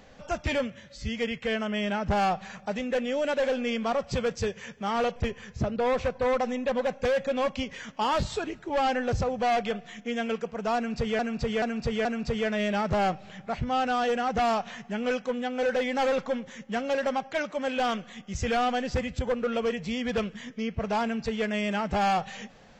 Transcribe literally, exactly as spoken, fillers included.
ത്തിലും സ്വീകരിക്കണമേ നാഥ. അതിന്റെ ന്യൂനതകൾ നീ മറച്ചു വെച്ച് നാളത്തെ സന്തോഷത്തോടെ നിന്റെ മുഖത്തേക്ക് നോക്കി ആസ്വദിക്കുവാനുള്ള സൗഭാഗ്യം നീ ഞങ്ങൾക്ക് പ്രദാനം ചെയ്യാനും ചെയ്യാനും ചെയ്യാനും ചെയ്യണേ നാഥ. റഹ്മാനായ നാഥ, ഞങ്ങൾക്കും ഞങ്ങളുടെ ഇണകൾക്കും ഞങ്ങളുടെ മക്കൾക്കുമെല്ലാം ഇസ്ലാം അനുസരിച്ചുകൊണ്ടുള്ള ഒരു ജീവിതം നീ പ്രദാനം ചെയ്യണേ നാഥ.